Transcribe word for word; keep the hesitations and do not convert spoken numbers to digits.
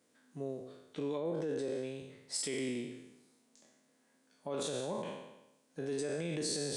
Move throughout the journey steadily. Also note that the journey distance